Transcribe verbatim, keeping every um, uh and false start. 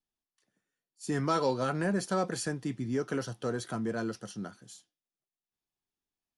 Sin embargo, Gardner estaba presente y pidió que los actores cambiaran los personajes.